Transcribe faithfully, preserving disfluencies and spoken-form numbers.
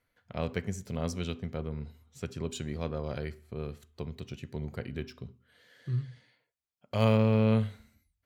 Ale pekne si to nazveš a tým pádom sa ti lepšie vyhľadáva aj v, v tomto, čo ti ponúka IDčko. Mm. Uh,